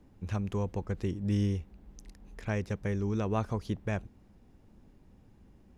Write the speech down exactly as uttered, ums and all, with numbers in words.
ทำตัวปกติดีใครจะไปรู้ล่ะว่าเขาคิดแบบ